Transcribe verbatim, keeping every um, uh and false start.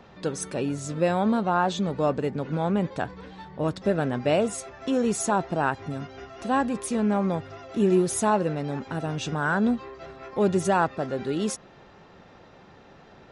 iz veoma važnog obrednog momenta, otpevana bez ili sa pratnjom, tradicionalno ili u savremenom aranžmanu, od zapada do istoka,